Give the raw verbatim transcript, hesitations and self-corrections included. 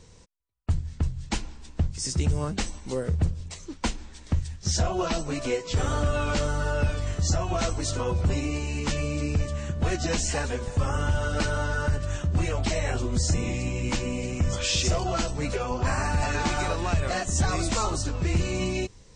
Is this thing on? Word. So what, we get drunk. So what, we smoke weed. We're just having fun. We don't care who sees. Oh, so what, we go out. Hey, we get a lighter. That's how it's supposed to be.